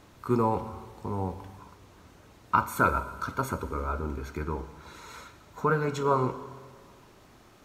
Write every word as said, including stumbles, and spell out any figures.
具のこの厚さが、硬さとかがあるんですけど、これが一番